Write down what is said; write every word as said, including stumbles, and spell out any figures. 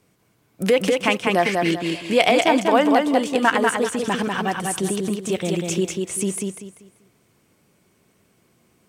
wirklich kein Kinderspiel. Wir Eltern, Eltern wollen natürlich immer alles richtig machen, aber das Leben, die Realität sieht.